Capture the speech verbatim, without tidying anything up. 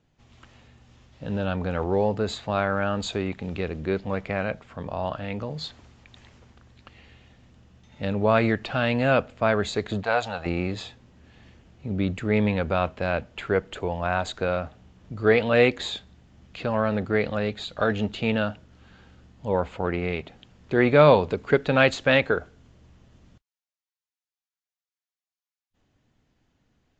And then I'm going to roll this fly around so you can get a good look at it from all angles. And while you're tying up five or six dozen of these, you can be dreaming about that trip to Alaska, Great Lakes, killer on the Great Lakes, Argentina, lower forty-eight. There you go, the Kryptonite Spanker.